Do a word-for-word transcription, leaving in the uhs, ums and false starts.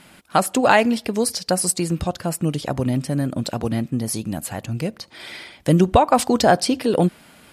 Hast du eigentlich gewusst, dass es diesen Podcast nur durch Abonnentinnen und Abonnenten der Siegener Zeitung gibt? Wenn du Bock auf gute Artikel und